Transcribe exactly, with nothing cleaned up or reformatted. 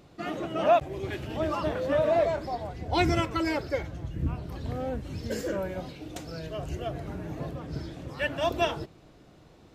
Ajde raka lépte! Gyere, dobba!